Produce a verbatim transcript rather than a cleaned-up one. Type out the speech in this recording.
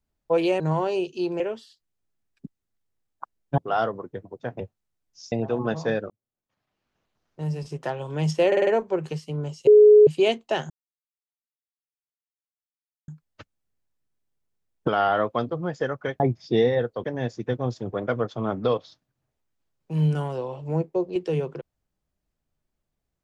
Oye, no, y, y meros. Claro, porque es mucha gente. Siento un No, mesero. necesitan los meseros porque sin meseros no hay fiesta. Claro, ¿cuántos meseros crees que hay? Cierto, que necesite con cincuenta personas, dos. No, dos, muy poquito yo creo.